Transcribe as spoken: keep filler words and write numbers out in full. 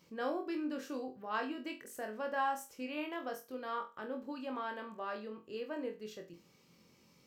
नौबिन्दुषु वायुदिक् सर्वदा स्थिरेण वस्तुना अनुभूयमानं वायुम् एव निर्दिशति।